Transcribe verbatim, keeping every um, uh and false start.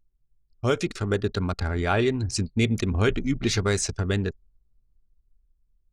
Häufig verwendete Materialien sind neben dem heute üblicherweise verwendeten